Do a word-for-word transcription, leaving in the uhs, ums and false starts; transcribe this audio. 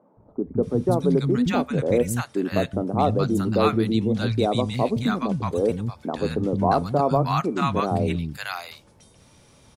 සංස්කෘතික ප්‍රජාවල පිරිසත් සඳහා වැඩි මුදල් ගෙවීමේ හැකියාවක් පවතින බවට නවතම වාර්තාවක් හෙළි කරයි.